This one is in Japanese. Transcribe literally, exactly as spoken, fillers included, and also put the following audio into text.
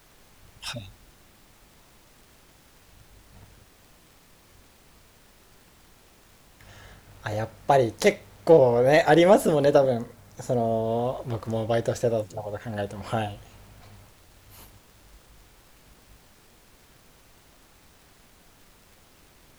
はい。あ、やっぱり結構ね、ありますもんね、多分。その、僕もバイトしてた時のこと考えても。はい。